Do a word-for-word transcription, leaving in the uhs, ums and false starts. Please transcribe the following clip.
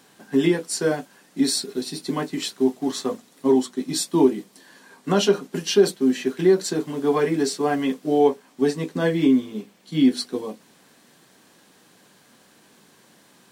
лекция из систематического курса русской истории. В наших предшествующих лекциях мы говорили с вами о возникновении Киевского